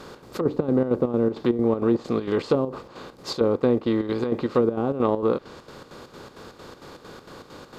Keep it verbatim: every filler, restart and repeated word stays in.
first-time marathoners, being one recently yourself. So thank you, thank you for that and all the